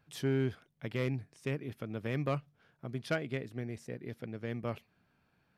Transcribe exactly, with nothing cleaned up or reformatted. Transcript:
to, again, thirtieth of November. I've been trying to get as many thirtieth of November